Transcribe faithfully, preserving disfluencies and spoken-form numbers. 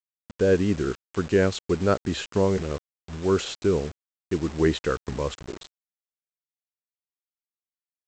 that either, for gas would not be strong enough, and worse still, it would waste our combustibles.